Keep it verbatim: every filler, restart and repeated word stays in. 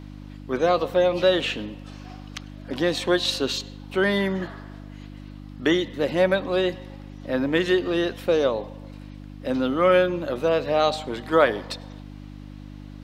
without a foundation, against which the stream beat vehemently, and immediately it fell, and the ruin of that house was great.